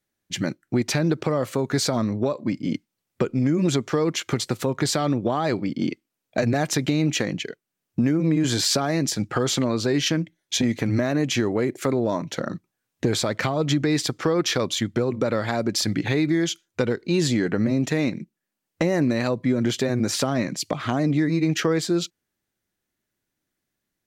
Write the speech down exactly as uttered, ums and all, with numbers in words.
We tend to put our focus on what we eat, but Noom's approach puts the focus on why we eat, and that's a game changer. Noom uses science and personalization so you can manage your weight for the long term. Their psychology-based approach helps you build better habits and behaviors that are easier to maintain, and they help you understand the science behind your eating choices